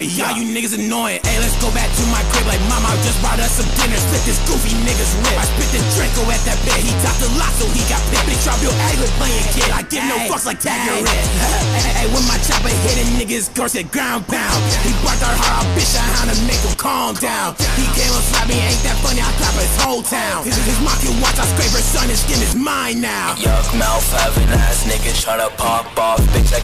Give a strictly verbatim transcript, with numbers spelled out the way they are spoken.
Y'all you niggas annoying. Hey, let's go back to my crib like mama just brought us some dinner. Split this goofy nigga's rib. I spit this Draco at that bed. He topped the lot so he got picked. Bitch, drop your aglet playing kid. I give no fucks like tag your head. Hey, when my chopper hit a nigga's curse at ground pound. He barked our heart, I bitch, I had to make him calm down. He came on slap me, ain't that funny, I clap his whole town. His, his mocking watch, I scrape her son, his skin is mine now. Yuck mouth, having ass niggas tryna pop off, bitch. I